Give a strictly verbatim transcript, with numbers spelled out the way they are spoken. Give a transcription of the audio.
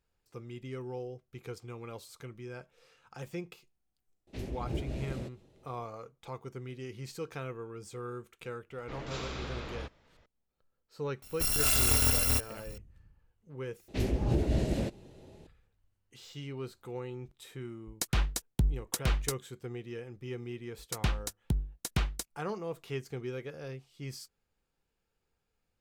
the media role because no one else is going to be that. I think watching him uh, talk with the media, he's still kind of a reserved character. I don't know that you're going to get... So, like, Blake Griffin was that guy with... He was going to, you know, crack jokes with the media and be a media star. I don't know if Cade's going to be like, uh, he's